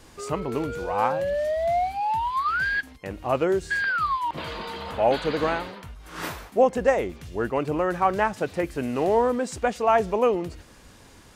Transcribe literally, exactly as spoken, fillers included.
Some balloons rise and others fall to the ground. Well, today we're going to learn how NASA takes enormous specialized balloons